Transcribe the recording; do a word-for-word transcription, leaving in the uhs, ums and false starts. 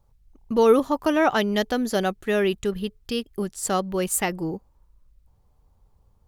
বড়োসকলৰ অন্যতম জনপ্ৰিয় ঋতুভিত্তিক উৎসৱ বৈশাগু।